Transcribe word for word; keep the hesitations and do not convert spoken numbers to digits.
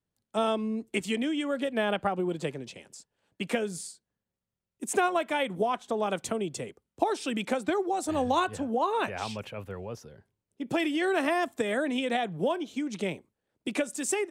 Um, if you knew you were getting out, I probably would have taken a chance. Because it's not like I had watched a lot of Tony tape. Partially because there wasn't a lot yeah. to watch. Yeah, how much of there was there? He played a year and a half there, and he had had one huge game. Because to say